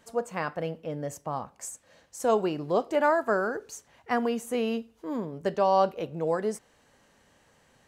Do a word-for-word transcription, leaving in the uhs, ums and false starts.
what's happening in this box. So we looked at our verbs and we see, hmm, the dog ignored his